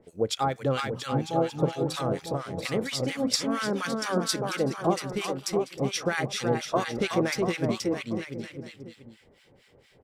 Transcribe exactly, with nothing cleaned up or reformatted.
which I've done, which I've done multiple times. And every every time I start to get an uptick and traction, an uptick in activity,